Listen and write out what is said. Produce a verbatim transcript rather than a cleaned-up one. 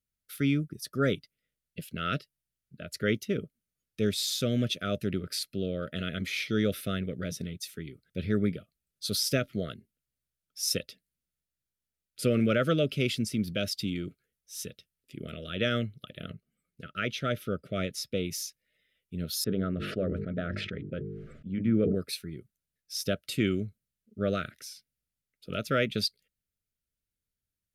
for you, it's great. If not, that's great too. There's so much out there to explore, and I'm sure you'll find what resonates for you. But here we go. So step one, sit. So in whatever location seems best to you, sit. If you want to lie down, lie down. Now, I try for a quiet space, you know, sitting on the floor with my back straight, but you do what works for you. Step two, relax. So that's right, just